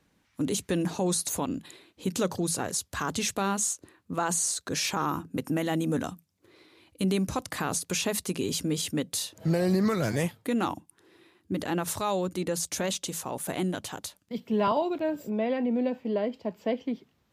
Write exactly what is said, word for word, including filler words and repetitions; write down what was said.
Und ich bin Host von Hitlergruß als Partyspaß, was geschah mit Melanie Müller. In dem Podcast beschäftige ich mich mit Melanie Müller, ne? Genau. Mit einer Frau, die das Trash-T V verändert hat. Ich glaube, dass Melanie Müller vielleicht tatsächlich